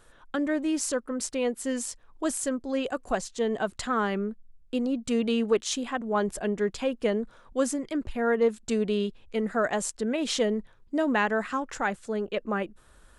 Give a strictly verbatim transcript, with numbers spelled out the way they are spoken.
under these circumstances, was simply a question of time. Any duty which she had once undertaken was an imperative duty in her estimation, no matter how trifling it might be.